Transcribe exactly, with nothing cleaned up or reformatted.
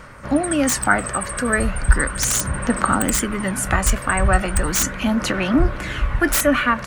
only as part of tour groups. The policy didn't specify whether those entering would still have